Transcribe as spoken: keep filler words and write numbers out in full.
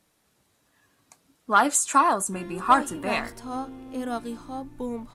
Life's trials may be hard to bear.